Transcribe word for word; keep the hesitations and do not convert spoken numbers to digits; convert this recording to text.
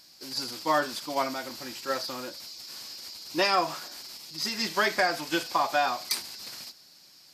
This is as far as it's going. I'm not going to put any stress on it. Now, you see these brake pads will just pop out.